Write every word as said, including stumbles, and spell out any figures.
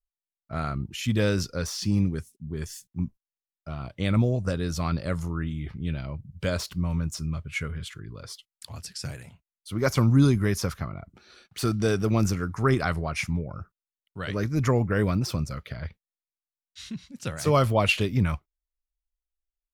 Um, she does a scene with with uh, Animal that is on every, you know, best moments in Muppet Show history list. Oh, that's exciting. So we got some really great stuff coming up. So the the ones that are great, I've watched more. Right. But like the Joel Grey one, this one's okay. It's all right. So I've watched it, you know,